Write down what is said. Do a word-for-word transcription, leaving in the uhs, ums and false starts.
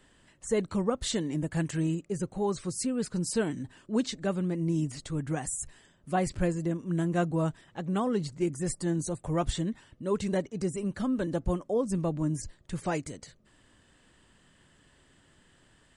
said corruption in the country is a cause for serious concern, which government needs to address. Vice President Mnangagwa acknowledged the existence of corruption, noting that it is incumbent upon all Zimbabweans to fight it.